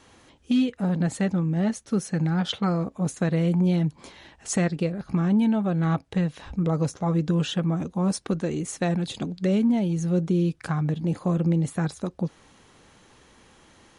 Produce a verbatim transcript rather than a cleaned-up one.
I na sedmom mestu se našlo ostvarenje Sergeja Rahmanjinova, napev Blagoslovi duše moja Gospoda iz Svenoćnog bdenja izvodi kamerni hor Ministarstva kulture.